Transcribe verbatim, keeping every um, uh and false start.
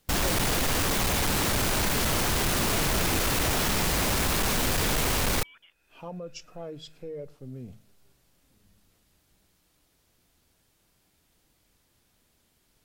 How much Christ cared for me.